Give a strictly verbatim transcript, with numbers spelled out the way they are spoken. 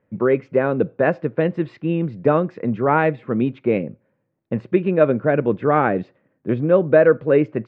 breaks down the best defensive schemes, dunks, and drives from each game. And speaking of incredible drives, there's no better place to